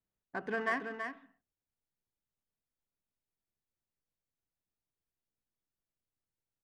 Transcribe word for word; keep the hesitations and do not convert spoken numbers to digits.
¿A tronar? ¿A tronar?